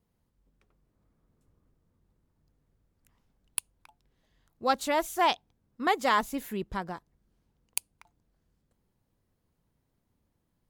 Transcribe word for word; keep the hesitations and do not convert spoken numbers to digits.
Wɔkyerɛ sɛ mɛgya ase firi Paga.